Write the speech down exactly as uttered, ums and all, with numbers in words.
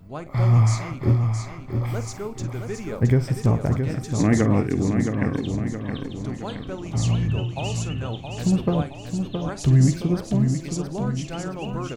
White-bellied seagull. Let's go to the video. I guess it's not that good. When I got it, when I got it, when I got it. The white-bellied seagull, also known as the white, three weeks of this point, is a large diurnal bird.